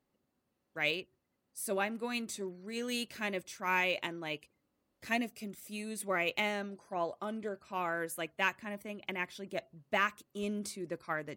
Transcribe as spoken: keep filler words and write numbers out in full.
right? So I'm going to really kind of try and like kind of confuse where I am, crawl under cars, like that kind of thing, and actually get back into the car that